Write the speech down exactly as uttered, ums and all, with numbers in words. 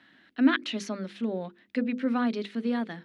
A mattress on the floor could be provided for the other.